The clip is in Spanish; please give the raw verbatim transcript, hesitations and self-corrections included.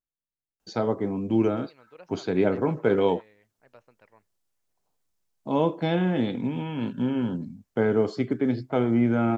Pensaba que en Honduras, Sí, en Honduras pues sería también el hay ron, pero bastante, hay bastante ron. ok, mm, mm, pero sí que tienes esta bebida